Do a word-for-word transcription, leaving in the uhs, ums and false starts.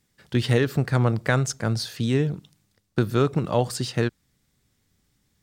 Durch Helfen kann man ganz, ganz viel bewirken und auch sich helfen.